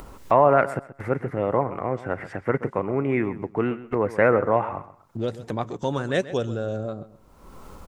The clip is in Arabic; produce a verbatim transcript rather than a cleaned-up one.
اه لا، سافرت طيران، اه سaf- سافرت قانوني بكل وسائل الراحة. دلوقتي انت معاك اقامه هناك ولا؟